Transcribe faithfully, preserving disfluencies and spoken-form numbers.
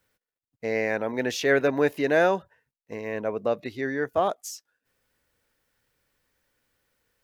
and I'm going to share them with you now, and I would love to hear your thoughts.